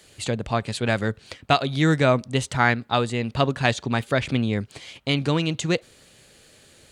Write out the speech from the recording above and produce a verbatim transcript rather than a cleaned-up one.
we started the podcast, whatever. About a year ago, this time, I was in public high school, my freshman year. And going into it,